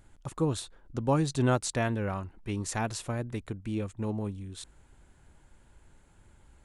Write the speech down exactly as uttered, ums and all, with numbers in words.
Of course, the boys do not stand around, being satisfied they could be of no more use.